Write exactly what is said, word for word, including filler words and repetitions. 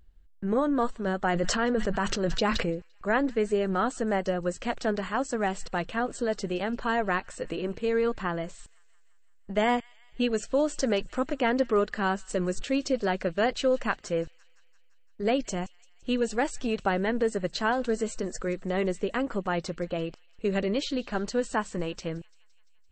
Mon Mothma. By the time of the Battle of Jakku, Grand Vizier Mahsa Meda was kept under house arrest by Counselor to the Empire Rax at the Imperial Palace. There, he was forced to make propaganda broadcasts and was treated like a virtual captive. Later, he was rescued by members of a child resistance group known as the Ankle Biter Brigade, who had initially come to assassinate him.